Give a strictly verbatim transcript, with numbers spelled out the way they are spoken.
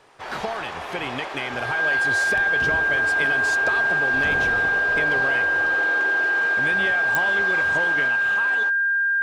Carnage, a fitting nickname that highlights his savage offense and unstoppable nature in the ring. And then you have Hollywood Hogan,